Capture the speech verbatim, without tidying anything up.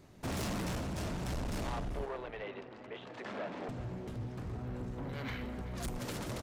Op four eliminated. Mission successful.